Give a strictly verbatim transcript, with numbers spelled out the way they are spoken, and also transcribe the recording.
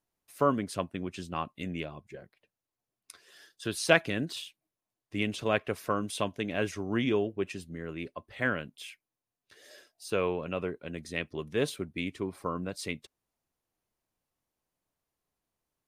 affirming something which is not in the object. So second, the intellect affirms something as real, which is merely apparent. So another an example of this would be to affirm that Saint